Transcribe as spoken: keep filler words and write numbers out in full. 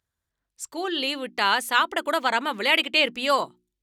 School leave விட்டா சாப்பிட கூட வராம விளையாடிக்கிட்டே இருப்பியோ?